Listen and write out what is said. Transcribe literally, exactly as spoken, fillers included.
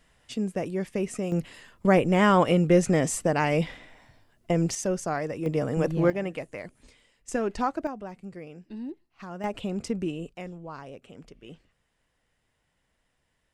that you're facing right now in business that I am so sorry that you're dealing with. Yes. We're going to get there. So talk about Black and Green, mm-hmm. how that came to be and why it came to be.